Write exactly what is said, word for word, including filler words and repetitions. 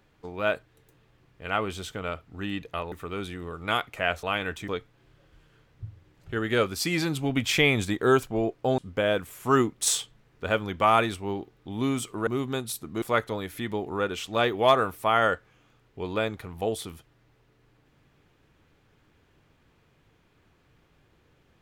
Let, and I was just going to read, uh, for those of you who are not cast, line or two. Click. Here we go. The seasons will be changed. The earth will only bad fruits. The heavenly bodies will lose movements that reflect only a feeble reddish light. Water and fire will lend convulsive.